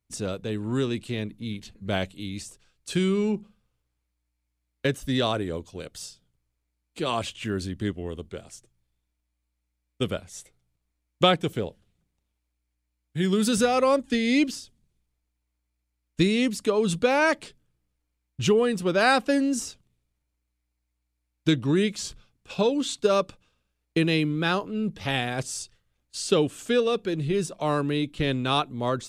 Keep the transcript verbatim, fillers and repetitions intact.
pizza they really can't eat back east. Two, it's the audio clips. Gosh, Jersey people were the best. The best. Back to Philip. He loses out on Thebes. Thebes goes back, joins with Athens. The Greeks post up in a mountain pass so Philip and his army cannot march